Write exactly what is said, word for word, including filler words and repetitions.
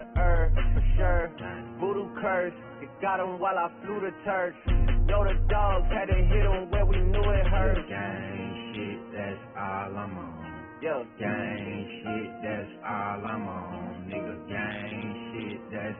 Earth, for sure. Voodoo curse, it got him while I flew the turf. Know the dogs had to hit him where we knew it hurt. Gang shit, that's all I'm on. Yo, gang shit, that's all I'm on. Nigga, gang shit, that's